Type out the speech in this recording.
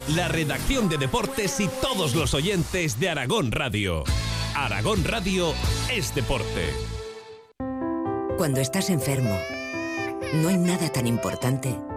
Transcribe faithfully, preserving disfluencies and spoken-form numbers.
la redacción de deportes y todos los oyentes de Aragón Radio. Aragón Radio es deporte. Cuando estás enfermo, no hay nada tan importante